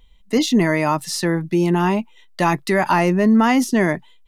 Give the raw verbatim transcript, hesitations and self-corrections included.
Visionary Officer of B and I, Doctor Ivan Meisner.